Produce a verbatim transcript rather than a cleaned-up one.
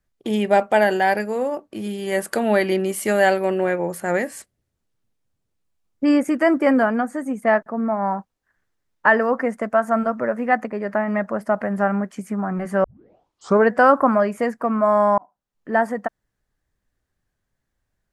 y va para largo y es como el inicio de algo nuevo, ¿sabes? Sí, sí te entiendo. No sé si sea como algo que esté pasando, pero fíjate que yo también me he puesto a pensar muchísimo en eso. Sobre todo, como dices, como las etapas